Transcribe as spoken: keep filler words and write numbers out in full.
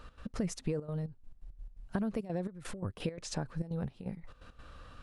A place to be alone in. I don't think I've ever before cared to talk with anyone here.